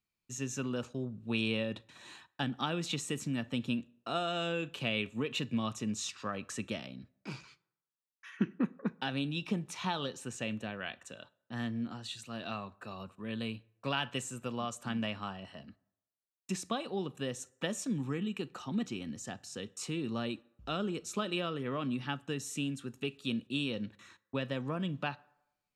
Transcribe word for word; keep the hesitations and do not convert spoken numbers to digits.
This is a little weird. And I was just sitting there thinking, okay, Richard Martin strikes again. I mean, you can tell it's the same director. And I was just like, oh, God, really? Glad this is the last time they hire him. Despite all of this, there's some really good comedy in this episode, too. Like, early, slightly earlier on, you have those scenes with Vicky and Ian where they're running back